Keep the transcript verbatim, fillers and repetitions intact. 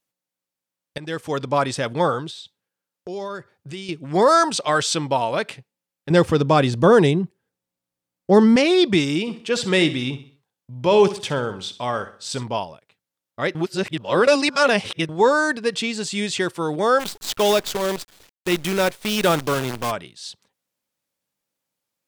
and therefore the bodies have worms, or the worms are symbolic, and therefore the body's burning, or maybe, just maybe, both terms are symbolic. All right? The word that Jesus used here for worms, scolex worms, they do not feed on burning bodies.